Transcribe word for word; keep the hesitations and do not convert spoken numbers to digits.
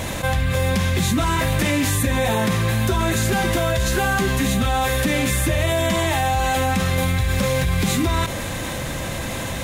Ich mag dich sehr, Deutschland, Deutschland, ich mag dich sehr.